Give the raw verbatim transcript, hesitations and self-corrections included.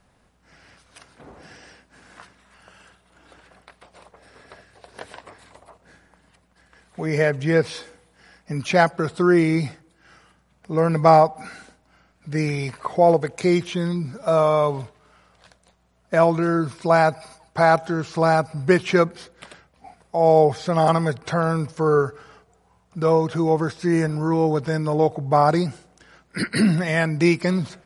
We have just, in chapter three, learned about the qualification of elders, flat pastors, flat bishops, all synonymous terms for those who oversee and rule within the local body, and deacons.